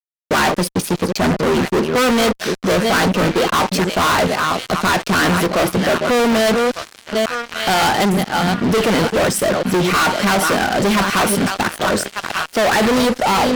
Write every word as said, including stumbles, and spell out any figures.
apply for specific temporary food permit, the fine can be up to five, five times the cost of the permit, uh, and uh, they can enforce it. They have house, uh, they have house inspectors. So I believe uh,